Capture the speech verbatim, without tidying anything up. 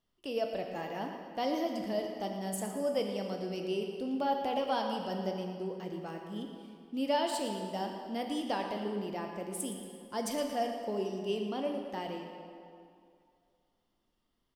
ಆಕೆಯ ಪ್ರಕಾರ, ಕಲ್ಲಜ್ಹರ್ ತನ್ನ ಸಹೋದರಿಯ ಮದುವೆಗೆ ತುಂಬಾ ತಡವಾಗಿ ಬಂದನೆಂದು ಅರಿವಾಗಿ, ನಿರಾಶೆಯಿಂದ ನದಿ ದಾಟಲು ನಿರಾಕರಿಸಿ ಅಜ್ಹಘರ್ ಕೋಯಿಲ್‌ಗೆ ಮರಳುತ್ತಾರೆ.